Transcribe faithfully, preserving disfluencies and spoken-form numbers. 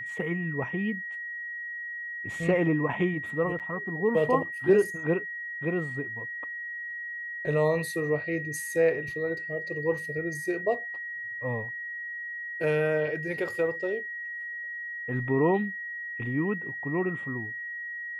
السائل الوحيد مم. السائل الوحيد في درجة حرارة الغرفة بيعتبر غير فلز. غير غير الزئبق. العنصر الوحيد السائل في درجة حرارة الغرفة غير الزئبق. اه آه، اديني كده اختيارات طيب. البروم، اليود، الكلور، الفلور.